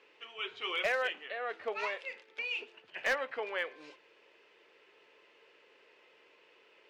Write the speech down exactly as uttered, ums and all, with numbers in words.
Who was who? Eric, Erica went. Erica went.